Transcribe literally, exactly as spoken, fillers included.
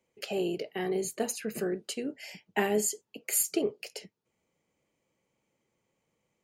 decayed and is thus referred to as extinct.